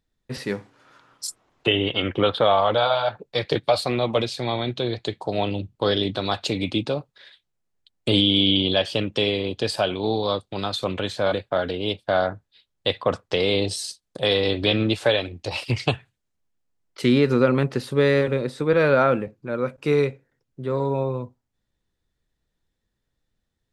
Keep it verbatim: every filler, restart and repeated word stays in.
precio. Sí, incluso ahora estoy pasando por ese momento y estoy como en un pueblito más chiquitito y la gente te saluda con una sonrisa de pareja, es cortés, eh, bien diferente. Sí, totalmente, es súper, es súper agradable. La verdad es que yo